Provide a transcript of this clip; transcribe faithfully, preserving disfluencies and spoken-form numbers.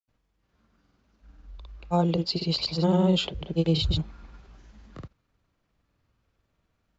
палец, если знаешь эту песню.